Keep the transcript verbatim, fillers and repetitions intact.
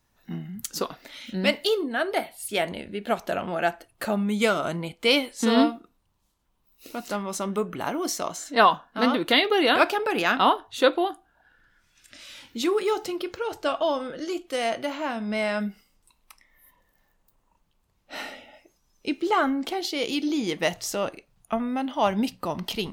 Mm. Så. Mm. Men innan dess, Jenny, vi pratade om vårat community, så mm. pratade om vad som bubblar hos oss. Ja, men ja. Du kan ju börja. Jag kan börja. Ja, kör på. Jo, jag tänker prata om lite det här med... Ibland kanske i livet så om man har mycket omkring